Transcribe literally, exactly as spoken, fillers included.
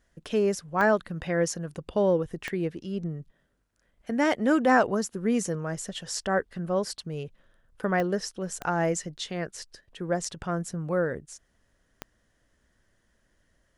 Kay's wild comparison of the pole with the tree of Eden, and that no doubt was the reason why such a start convulsed me, for my listless eyes had chanced to rest upon some words.